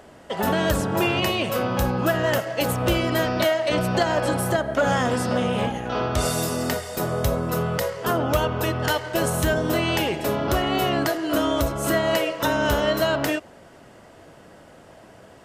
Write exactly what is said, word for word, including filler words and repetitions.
Bless me, well, it's been a year, it doesn't surprise me. I wrap it up easily with a note saying I love you.